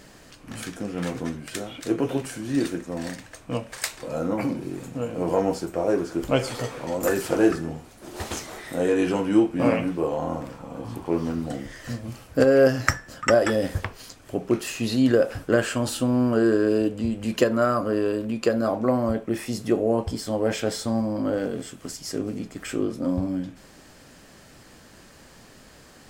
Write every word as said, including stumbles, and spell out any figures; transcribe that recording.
C'est quand j'ai entendu ça. Il n'y a pas trop de fusils, effectivement. Non. Bah non, mais... ouais. Vraiment c'est pareil, parce que ouais, ça. On a les falaises, nous. Il y a les gens du haut, puis les ouais. gens du bas. Hein. C'est pas le même monde. Mm-hmm. euh, bah, y a... À propos de fusil, la, la chanson euh, du, du canard euh, du canard blanc avec le fils du roi qui s'en va chassant, euh, je sais pas si ça vous dit quelque chose, non?